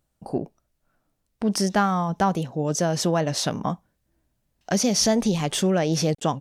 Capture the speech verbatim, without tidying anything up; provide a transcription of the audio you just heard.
苦，不知道到底活着是为了什么，而且身体还出了一些状